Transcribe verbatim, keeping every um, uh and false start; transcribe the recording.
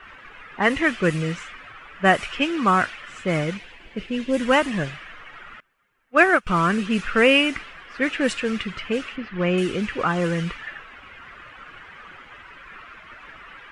and her goodness that King Mark said that he would wed her. Whereupon he prayed Sir Tristram to take his way into Ireland,